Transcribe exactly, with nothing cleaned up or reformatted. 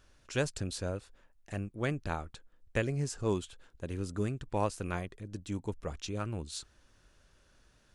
dressed himself, and went out, telling his host that he was going to pass the night at the Duke of Bracciano's.